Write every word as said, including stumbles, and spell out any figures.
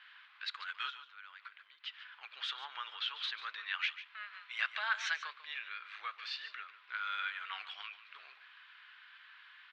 Parce qu'on a besoin de valeur économique en consommant moins de ressources et moins d'énergie. Il n'y a pas cinquante mille voies possibles, euh, il y en a en grande...